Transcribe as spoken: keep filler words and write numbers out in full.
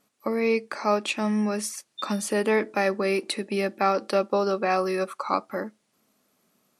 Aurichalcum was considered by weight to be about double the value of copper.